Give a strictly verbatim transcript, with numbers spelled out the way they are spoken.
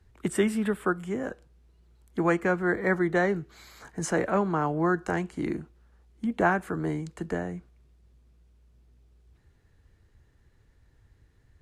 It's easy to forget. You wake up every day and say, oh, my word, thank you. You died for me today.